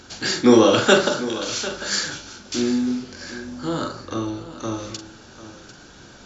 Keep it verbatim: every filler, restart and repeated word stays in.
no lah no lah mm !huh! uh uh